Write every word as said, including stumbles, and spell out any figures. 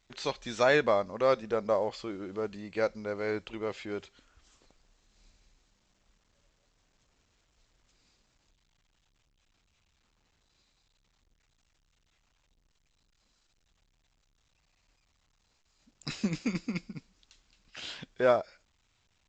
Gibt's doch die Seilbahn, oder? Die dann da auch so über die Gärten der Welt drüber führt. Ja,